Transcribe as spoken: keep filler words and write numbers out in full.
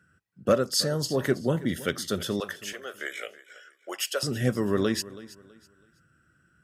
But it sounds like it won't be fixed until the consumer version, which doesn't have a release.